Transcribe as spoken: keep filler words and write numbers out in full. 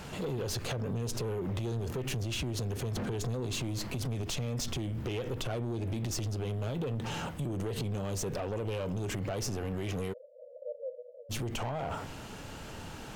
as a Cabinet Minister dealing with veterans issues and defence personnel issues, gives me the chance to be at the table where the big decisions are being made, and you would recognise that a lot of our military bases are in regional areas retire.